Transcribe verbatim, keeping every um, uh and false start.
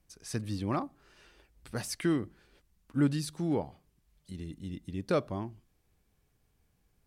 cette vision-là, parce que le discours, il est, il est, il est top, hein.